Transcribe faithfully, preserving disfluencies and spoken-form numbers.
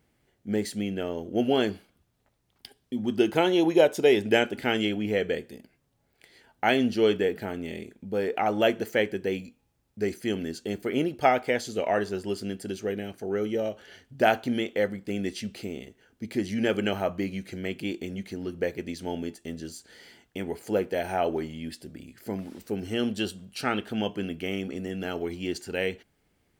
makes me know, well, one, with the Kanye we got today is not the Kanye we had back then. I enjoyed that Kanye, but I like the fact that they they filmed this. And for any podcasters or artists that's listening to this right now, for real, y'all, document everything that you can, because you never know how big you can make it, and you can look back at these moments and just and reflect at how where you used to be. From from him just trying to come up in the game, and then now where he is today.